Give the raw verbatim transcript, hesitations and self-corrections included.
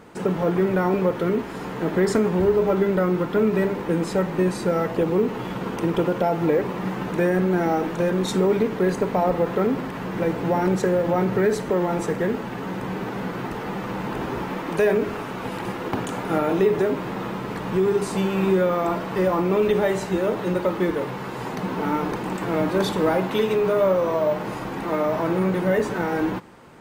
The volume down button. Now press and hold the volume down button, then insert this uh, cable into the tablet. Then uh, then slowly press the power button, like one uh, one press for one second. Then uh, leave them. You will see uh, a unknown device here in the computer. Uh, uh, just right click in the uh, unknown device and